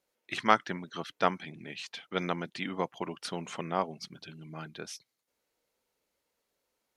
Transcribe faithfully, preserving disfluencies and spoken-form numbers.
Ich mag den Begriff Dumping nicht, wenn damit die Überproduktion von Nahrungsmitteln gemeint ist.